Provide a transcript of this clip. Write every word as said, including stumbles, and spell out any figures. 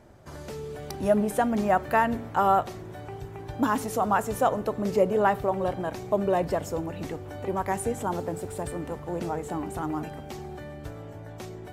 yang bisa menyiapkan uh, mahasiswa-mahasiswa untuk menjadi lifelong learner, pembelajar seumur hidup. Terima kasih, selamat dan sukses untuk U I N Wali Songo. Assalamualaikum.